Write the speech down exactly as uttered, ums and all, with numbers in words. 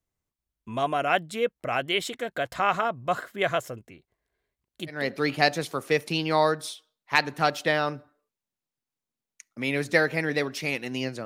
मम राज्ये प्रादेशिककथाः बह्व्यः सन्ति। Henry had three catches for fifteen yards, had the touchdown. I mean, it was Derrick Henry. They were chanting in the end zone.